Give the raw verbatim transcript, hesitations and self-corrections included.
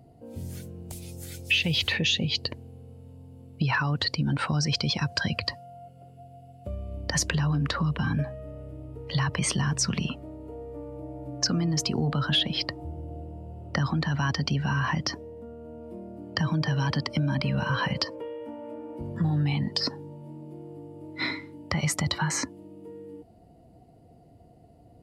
Schicht für Schicht, wie Haut, die man vorsichtig abträgt. Das Blau im Turban, Lapislazuli. Zumindest die obere Schicht. Darunter wartet die Wahrheit. Darunter wartet immer die Wahrheit. Moment. Da ist etwas.